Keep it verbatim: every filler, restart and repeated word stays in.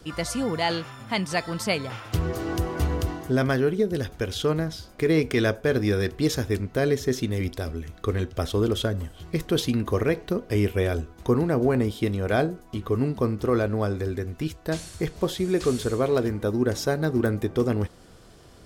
rehabilitació oral ens aconsella. La mayoría de las personas cree que la pérdida de piezas dentales es inevitable con el paso de los años. Esto es incorrecto e irreal. Con una buena higiene oral y con un control anual del dentista, es posible conservar la dentadura sana durante toda nuestra vida.